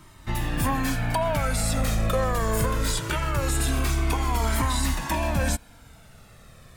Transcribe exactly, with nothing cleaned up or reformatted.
From boys to girls, girls to boys.